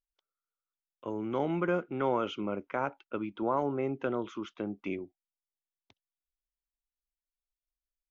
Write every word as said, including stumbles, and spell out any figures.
El nombre no és marcat habitualment en el substantiu.